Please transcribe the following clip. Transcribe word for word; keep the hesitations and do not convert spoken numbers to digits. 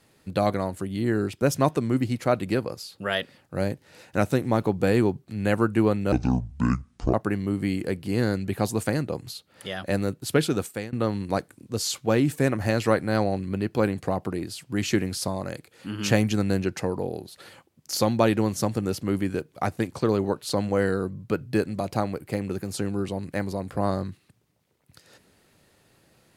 and dogging on for years. But that's not the movie he tried to give us. Right. Right. And I think Michael Bay will never do another big property movie again because of the fandoms. Yeah. And the, especially the fandom, like the sway fandom has right now on manipulating properties, reshooting Sonic, mm-hmm. changing the Ninja Turtles, somebody doing something in this movie that I think clearly worked somewhere but didn't by the time it came to the consumers on Amazon Prime.